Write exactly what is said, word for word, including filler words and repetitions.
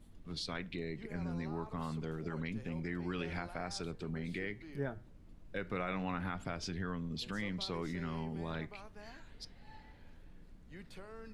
a side gig and then they work on their their main thing. They really half-ass it at their main gig. Yeah. But I don't want to half-ass it here on the stream. So you know, like. You turn